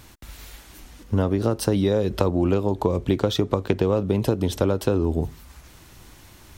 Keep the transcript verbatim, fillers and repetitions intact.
Nabigatzailea eta bulegoko aplikazio pakete bat behintzat instalatzea dugu.